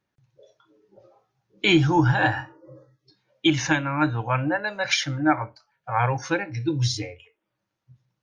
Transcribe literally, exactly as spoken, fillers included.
Ihuh-ah, ilfan-a ad uɣalen alamma kecmen-aɣ-d ɣer ufrag d uggzal.